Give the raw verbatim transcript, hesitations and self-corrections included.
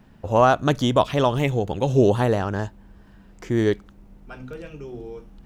เพราะว่าเมื่อกี้บอกให้ร้องให้โฮผมก็โฮให้แล้วนะคือมันก็ยังดู